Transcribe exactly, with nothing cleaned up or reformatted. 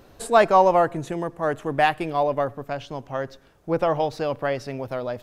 Just like all of our consumer parts, we're backing all of our professional parts with our wholesale pricing, with our life